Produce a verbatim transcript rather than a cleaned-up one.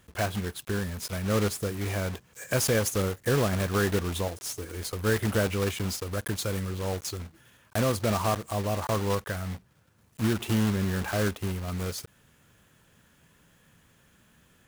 passenger experience. And I noticed that you had, S A S, the airline, had very good results lately. So very congratulations, the record-setting results. And I know it's been a, hot, a lot of hard work on your team and your entire team on this.